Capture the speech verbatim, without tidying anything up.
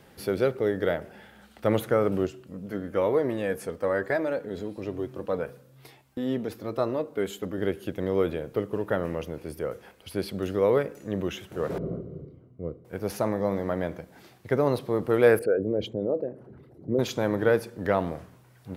Все в зеркало играем. Потому что когда ты будешь двигать головой, меняется ротовая камера, и звук уже будет пропадать. И быстрота нот, то есть чтобы играть какие-то мелодии, только руками можно это сделать. Потому что если будешь головой, не будешь успевать. Вот. Это самые главные моменты. И когда у нас появляются одиночные ноты, мы начинаем играть гамму.